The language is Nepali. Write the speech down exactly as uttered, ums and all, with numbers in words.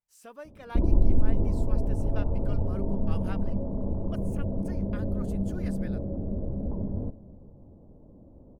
सबैका लागि किफायती स्वास्थ्य सेवा विकल्पहरूको अभावले म साँच्चै आक्रोशित छु यस बेला।